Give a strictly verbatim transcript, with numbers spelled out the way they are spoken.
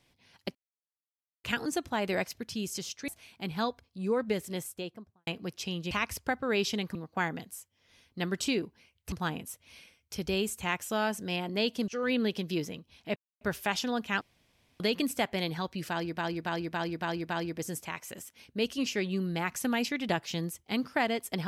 Accountants apply their expertise to streamline and help your business stay compliant with changing tax preparation and requirements. Number two, compliance. Today's tax laws, man, they can be extremely confusing. A professional accountant, they can step in and help you file your, file your, file your, file your, file your, file your business taxes, making sure you maximize your deductions and credits and help